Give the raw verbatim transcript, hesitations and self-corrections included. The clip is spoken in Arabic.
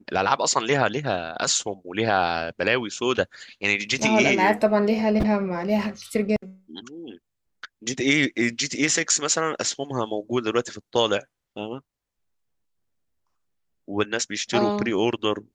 الالعاب اصلا ليها ليها اسهم وليها بلاوي سودا. يعني جي تي اه اي، الالعاب طبعا ليها ليها ليها حاجات كتير جدا. جي تي اي جي تي اي ستة مثلا اسهمها موجوده دلوقتي في الطالع، فاهمة؟ والناس بيشتروا اه بري اوردر